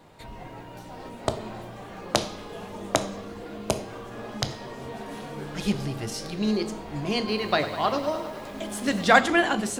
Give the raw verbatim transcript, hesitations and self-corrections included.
I can't believe this. You mean it's mandated by Ottawa? It's the judgment of the